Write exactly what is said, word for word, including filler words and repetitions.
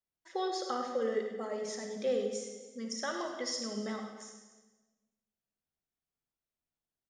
Falls are followed by sunny days when some of the snow melts.